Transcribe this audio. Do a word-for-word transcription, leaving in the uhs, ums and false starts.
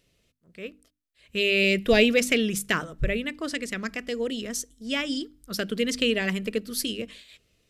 ¿Ok? Eh, tú ahí ves el listado, pero hay una cosa que se llama categorías y ahí, o sea, tú tienes que ir a la gente que tú sigues